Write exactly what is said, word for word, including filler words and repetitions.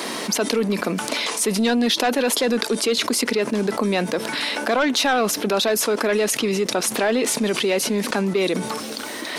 сотрудникам. Соединенные Штаты расследуют утечку секретных документов. Король Чарльз продолжает свой королевский визит в Австралии с мероприятиями в Канберре.